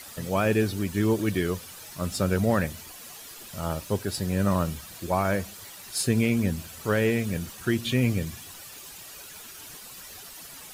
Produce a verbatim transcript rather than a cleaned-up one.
and why it is we do what we do on Sunday morning, uh, focusing in on why singing and praying and preaching and